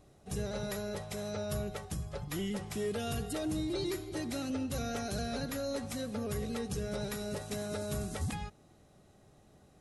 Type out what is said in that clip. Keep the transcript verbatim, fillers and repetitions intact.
जाता गीत राजनीत गंगा रोज भइल जाता।